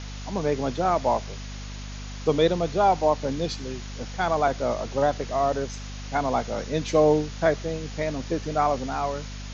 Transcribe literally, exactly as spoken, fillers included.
I'm gonna make him a job offer. So made him a job offer initially. It's kind of like a, a graphic artist, kind of like an intro type thing, paying him fifteen dollars an hour.